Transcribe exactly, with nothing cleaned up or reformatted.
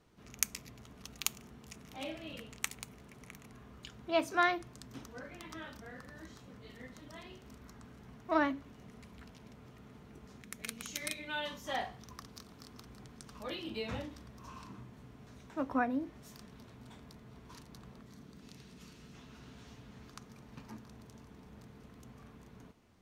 Haley. Yes, Mom? We're going to have burgers for dinner tonight. Why? Are you sure you're not upset? What are you doing? Recording.